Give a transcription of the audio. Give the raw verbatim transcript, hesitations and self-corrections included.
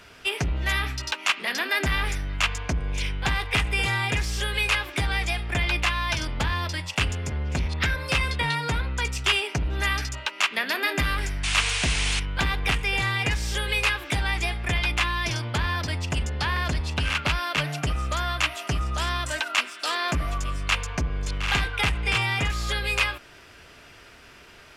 На-на-на-на. Пока ты орешь, у меня в голове пролетают бабочки. А мне до лампочки. На-на-на-на. Пока ты орешь, у меня в голове пролетают бабочки. Бабочки, бабочки, бабочки, бабочки, бабочки. Пока ты орешь, у меня...